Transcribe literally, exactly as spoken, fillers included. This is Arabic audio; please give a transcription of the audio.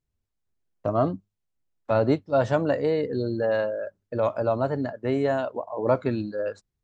تمام. فدي بتبقى شامله ايه ال- الع- العملات النقديه واوراق